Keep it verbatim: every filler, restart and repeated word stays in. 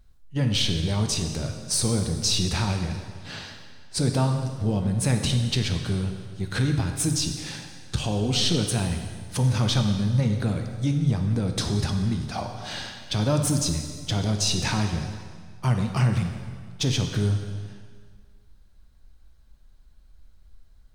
认识了解的所有的其他人。所以当我们在听这首歌，也可以把自己投射在封套上面的那个阴阳的图腾里头，找到自己，找到其他人。二零二零这首歌